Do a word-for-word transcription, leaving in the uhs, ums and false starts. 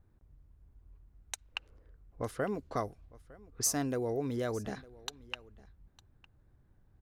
Wɔfrɛ me Kwaw, osiane dɛ wɔwoo me Yawda.